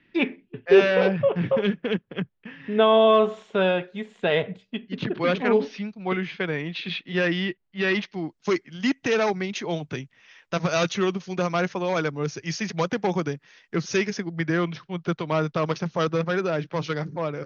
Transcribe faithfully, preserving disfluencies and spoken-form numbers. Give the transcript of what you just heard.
É. Nossa, que sad. E, tipo, eu acho que eram cinco molhos diferentes. E aí, e aí, tipo, foi literalmente ontem. Tava, ela tirou do fundo do armário e falou: Olha, amor, isso tem mó tempo que eu dei. Eu sei que você me deu, não desculpa não ter tomado e tal, mas tá fora da validade. Posso jogar fora?